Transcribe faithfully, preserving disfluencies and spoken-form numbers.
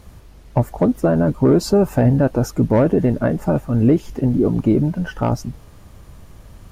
Aufgrund seiner Größe verhindert das Gebäude den Einfall von Licht in die umgebenden Straßen.